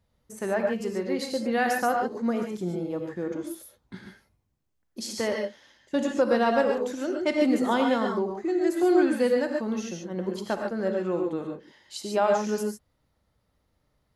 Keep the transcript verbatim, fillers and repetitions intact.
Mesela geceleri işte birer saat okuma etkinliği yapıyoruz. İşte çocukla beraber oturun, hepiniz aynı anda okuyun ve sonra üzerine konuşun. Hani bu kitapta neler oldu? İşte ya şurası